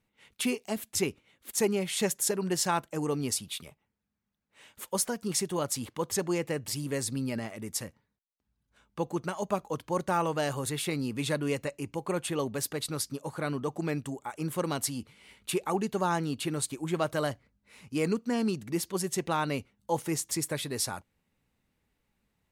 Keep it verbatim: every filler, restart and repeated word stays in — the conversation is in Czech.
či F tři v ceně šest set sedmdesát euro měsíčně. V ostatních situacích potřebujete dříve zmíněné edice. Pokud naopak od portálového řešení vyžadujete i pokročilou bezpečnostní ochranu dokumentů a informací či auditování činnosti uživatele, je nutné mít k dispozici plány Office tři sta šedesát.